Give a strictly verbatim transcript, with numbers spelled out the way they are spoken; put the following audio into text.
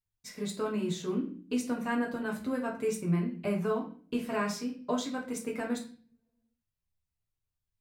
Χριστόν Ιησούν, εις τον θάνατον αυτού ευαπτίστημεν, εδώ, η φράση, όσοι βαπτιστήκαμε